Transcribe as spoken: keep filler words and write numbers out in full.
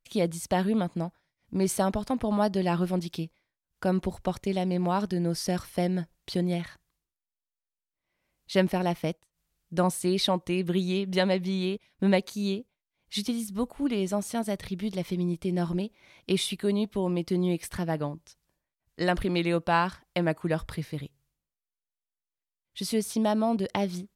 qui a disparu maintenant, mais c'est important pour moi de la revendiquer, comme pour porter la mémoire de nos sœurs femmes pionnières. J'aime faire la fête, danser, chanter, briller, bien m'habiller, me maquiller. J'utilise beaucoup les anciens attributs de la féminité normée et je suis connue pour mes tenues extravagantes. L'imprimé léopard est ma couleur préférée. Je suis aussi maman de Avi,